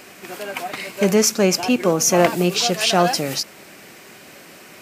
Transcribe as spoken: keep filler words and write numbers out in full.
The displaced people set up makeshift shelters.